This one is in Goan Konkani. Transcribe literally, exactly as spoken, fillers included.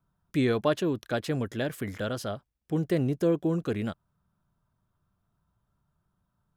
पियेवपाच्या उदकाचें म्हटल्यार फिल्टर आसा, पूण तें नितळ कोण करिना.